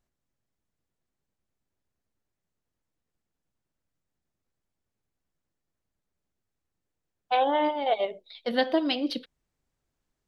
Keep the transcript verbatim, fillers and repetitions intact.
É, exatamente.